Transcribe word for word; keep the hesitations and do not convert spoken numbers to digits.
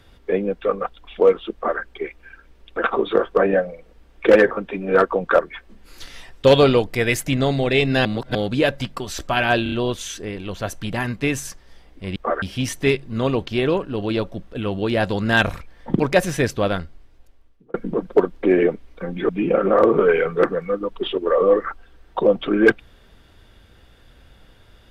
empeño, todo nuestro esfuerzo para que las cosas vayan, que haya continuidad con cambio. Todo lo que destinó Morena como viáticos para los eh, los aspirantes, eh, dijiste, no lo quiero, lo voy a lo voy a donar. ¿Por qué haces esto, Adán? Bueno, porque yo vi al lado de Andrés Manuel López Obrador construir